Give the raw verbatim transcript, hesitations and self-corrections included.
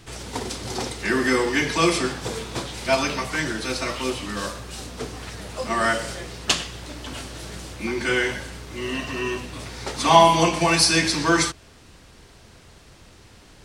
Here we go. We're getting closer. Gotta lick my fingers. That's how close we are. All right. Okay. Mm-hmm. Psalm one twenty-six and verse